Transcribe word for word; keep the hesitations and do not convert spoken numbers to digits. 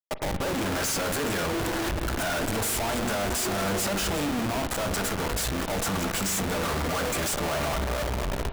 already in this uh, video, uh, you'll find that uh, it's actually not that difficult to ultimately piece together what is going on.